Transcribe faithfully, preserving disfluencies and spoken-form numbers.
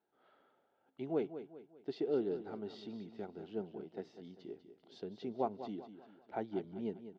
因为这些恶人他们心里这样的认为，在十一节，神竟忘记了他掩面